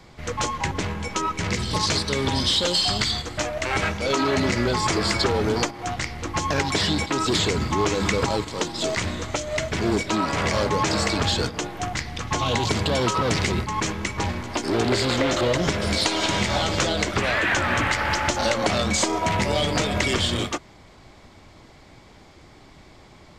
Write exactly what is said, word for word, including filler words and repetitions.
This is Dirty Shaky. My name is Mister Sterling. M C position, Rolando Alfonso. O D, order of distinction. Hi, this is Gary Crosby. Well, this is Rico. I'm Danny Crowd. I am Hans. Water medication.